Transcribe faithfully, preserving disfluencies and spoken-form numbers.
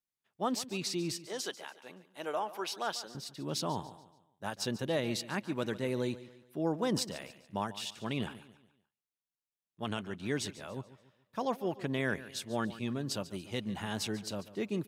One species is adapting, and it offers lessons to us all. That's in today's AccuWeather Daily for Wednesday, March twenty-ninth. one hundred years ago, colorful canaries warned humans of the hidden hazards of digging